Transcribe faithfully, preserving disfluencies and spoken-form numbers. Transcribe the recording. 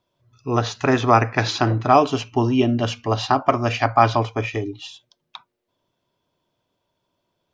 Les tres barques centrals es podien desplaçar per deixar pas als vaixells.